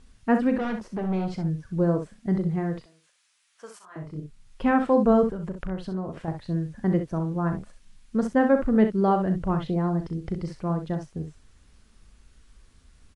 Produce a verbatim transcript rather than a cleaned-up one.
As regards the nation's wealth and inheritance, society, careful both of the personal affections and its own rights, must never permit love and partiality to destroy justice.